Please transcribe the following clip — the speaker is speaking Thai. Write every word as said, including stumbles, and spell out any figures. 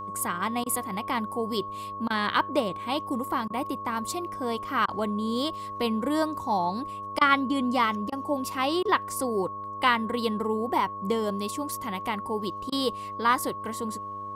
ศึกษาในสถานการณ์โควิดมาอัปเดตให้คุณผู้ฟังได้ติดตามเช่นเคยค่ะวันนี้เป็นเรื่องของการยืนยันยังคงใช้หลักสูตรการเรียนรู้แบบเดิมในช่วงสถานการณ์โควิดที่ล่าสุดกระทรวง